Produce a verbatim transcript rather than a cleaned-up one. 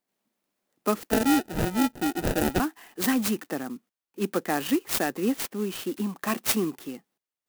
Повтори звуки Г два за диктором и покажи соответствующие им картинки.